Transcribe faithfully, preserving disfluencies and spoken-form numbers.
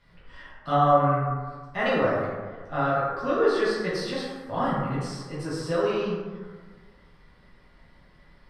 Um, anyway, uh, Clue is just, it's just fun. It's, it's a silly,